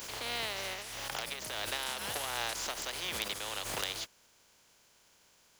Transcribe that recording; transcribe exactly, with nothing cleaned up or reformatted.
Okay, sawa. Na kwa sasa hivi nimeona kuna